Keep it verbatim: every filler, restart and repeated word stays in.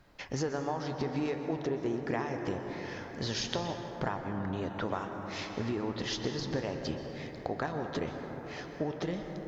за да можете вие утре да играете. Защо правим ние това? Вие утре ще разберете. Кога утре? Утре